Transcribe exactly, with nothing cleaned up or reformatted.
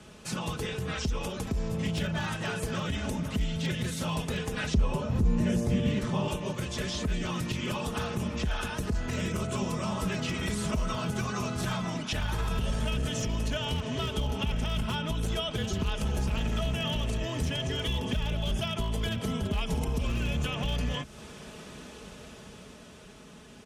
صادق نشد دیگه بعد از لای اون پیکه ثابت نشد هزدیلی خوابو به چشم یانکیا حروم کرد این و دوران کریس رونالدو رو تموم کرد قدرت شوت احمد و قطر هنوز یادش هست زندان آسمون چجوری دروازه رو به توپ از کل جهان